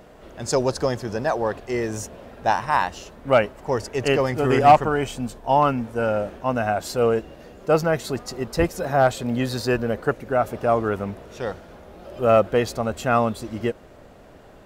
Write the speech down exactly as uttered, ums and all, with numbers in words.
And so what's going through the network is that hash. Right. Of course, it's it, going through the operations on the on the hash. So it doesn't actually. T it takes the hash and uses it in a cryptographic algorithm. Sure. Uh, based on the challenge that you get